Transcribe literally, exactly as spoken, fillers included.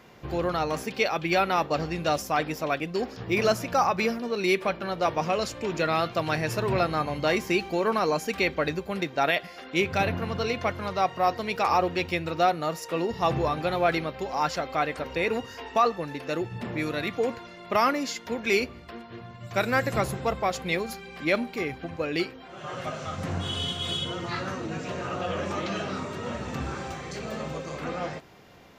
Corona ಲಸಿಕೆ ಅಭಿಯಾನ ಭರದಿಂದ ಸಾಗಿಸಲಾಗಿದ್ದು, ಈ ಲಸಿಕಾ ಅಭಿಯಾನದಲ್ಲಿ ಪಟ್ಟಣದ ಬಹಳಷ್ಟು ಜನ ತಮ್ಮ ಹೆಸರುಗಳನ್ನು ನೋಂದಾಯಿಸಿ ಕೊರೋನಾ ಲಸಿಕೆ ಪಡೆದುಕೊಂಡಿದ್ದಾರೆ. ಈ ಕಾರ್ಯಕ್ರಮದಲ್ಲಿ ಪಟ್ಟಣದ ಪ್ರಾಥಮಿಕ ಆರೋಗ್ಯ ಕೇಂದ್ರದ ನರ್ಸ್ಗಳು ಹಾಗೂ ಅಂಗನವಾಡಿ ಮತ್ತು ಆಶಾ ಕಾರ್ಯಕರ್ತೆಯರು ಪಾಲ್ಗೊಂಡಿದ್ದರು. Bureau report Pranesh ಕುಡ್ಲಿ, Karnataka super fast news, MK Hubballi.